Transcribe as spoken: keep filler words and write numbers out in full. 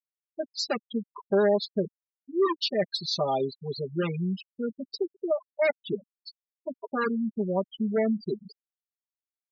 accepted course that each exercise was arranged for a particular object according to what you wanted.